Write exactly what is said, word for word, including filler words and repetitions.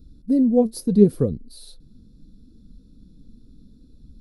Then what's the difference?